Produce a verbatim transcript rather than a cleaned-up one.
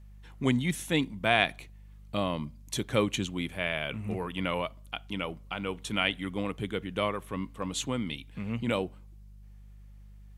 When you think back um, to coaches we've had, mm-hmm. or you know, I, you know, I know tonight you're going to pick up your daughter from from a swim meet. Mm-hmm. You know,